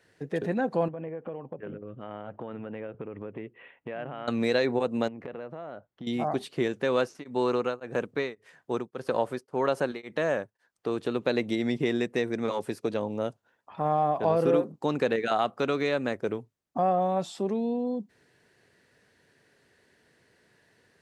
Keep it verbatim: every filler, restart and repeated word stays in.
देते थे ना, कौन बनेगा करोड़पति। चलो हाँ, कौन बनेगा करोड़पति। यार हम्म। हाँ, मेरा भी बहुत मन कर रहा था कि हाँ। कुछ खेलते, बस ही बोर हो रहा था घर पे। और ऊपर से ऑफिस थोड़ा सा लेट है, तो चलो पहले गेम ही खेल लेते हैं, फिर मैं ऑफिस को जाऊंगा। हाँ चलो और शुरू कौन करेगा, आप करोगे या मैं करूँ? आ, शुरू